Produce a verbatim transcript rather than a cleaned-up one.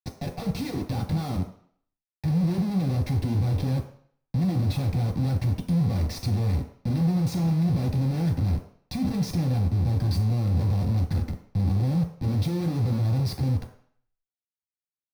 at O Q dot com. Have you ridden an electric e-bike yet? You need to check out Electric E-Bikes today, the number one selling e-bike in America. Two things stand out that bikers love about electric. Number one, the majority of the models come